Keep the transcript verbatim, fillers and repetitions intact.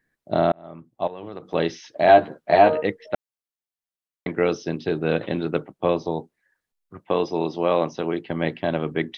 um, all over the place. Add add growth into the into the proposal proposal as well, and so we can make kind of a big